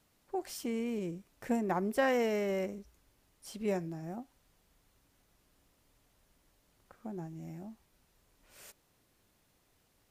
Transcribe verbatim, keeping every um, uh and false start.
혹시 그 남자의 집이었나요? 그건 아니에요.